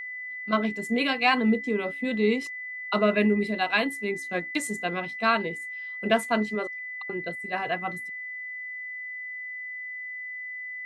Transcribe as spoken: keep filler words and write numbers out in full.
mache ich das mega gerne mit dir oder für dich. Aber wenn du mich ja da reinzwingst, vergiss es, dann mache ich gar nichts. Und das fand ich immer so spannend, dass die da halt einfach das